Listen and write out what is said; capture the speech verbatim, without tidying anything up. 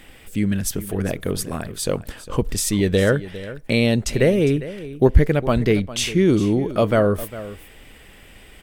few minutes before that goes live. So hope to see you there. And today we're picking up on day two of our